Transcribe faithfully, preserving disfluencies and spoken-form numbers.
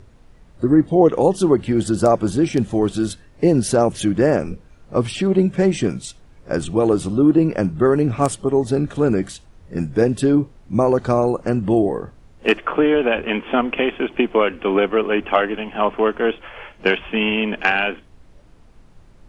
The report also accuses opposition forces in South Sudan of shooting patients, as well as looting and burning hospitals and clinics in Bentiu, Malakal, and Bor. It's clear that in some cases people are deliberately targeting health workers. They're seen as